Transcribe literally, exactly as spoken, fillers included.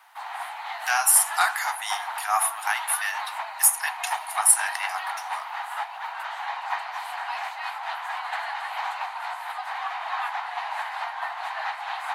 Das A K W Grafenrheinfeld ist ein Druckwasserreaktor.